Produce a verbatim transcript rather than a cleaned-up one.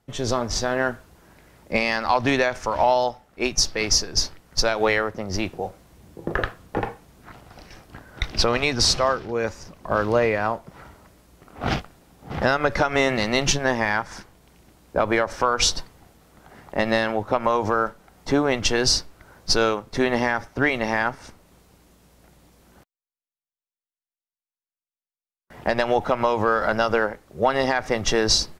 inches on center, and I'll do that for all eight spaces, so that way everything's equal. So we need to start with our layout, and I'm going to come in an inch and a half. That'll be our first, and then we'll come over two inches, so two and a half, three and a half, and then we'll come over another one and a half inches,